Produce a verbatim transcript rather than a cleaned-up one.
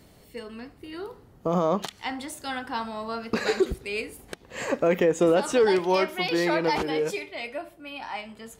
film with you. Uh-huh. I'm just gonna come over with a bunch of these. Okay, so that's so your like reward for being in a video. Every shot I let you take of me, I'm just